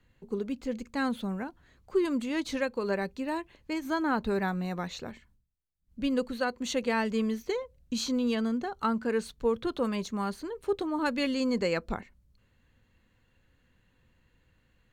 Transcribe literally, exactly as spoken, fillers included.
okulu bitirdikten sonra kuyumcuya çırak olarak girer ve zanaat öğrenmeye başlar. bin dokuz yüz altmışa geldiğimizde işinin yanında Ankara Spor Toto Mecmuası'nın foto muhabirliğini de yapar.